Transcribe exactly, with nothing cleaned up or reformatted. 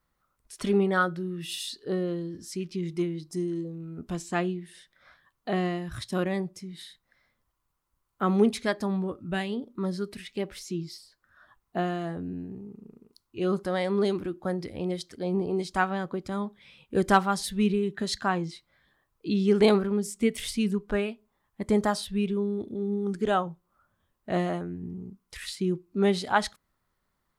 determinados uh, sítios, desde passeios a restaurantes. Há muitos que já estão bem, mas outros que é preciso. Um, eu também me lembro, quando ainda, ainda estava em Alcoitão, eu estava a subir Cascais e lembro-me de ter torcido o pé a tentar subir um, um degrau. Um, torci, mas acho que